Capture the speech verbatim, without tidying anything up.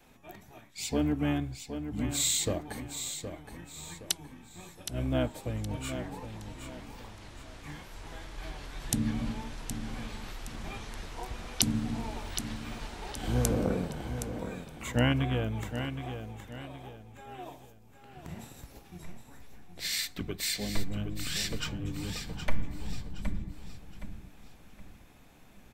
Slenderman, Slenderman, you suck, suck, suck. I'm not playing with you. Trying again, trying again, trying again, trying again. Stupid Slenderman, such an idiot, such an idiot.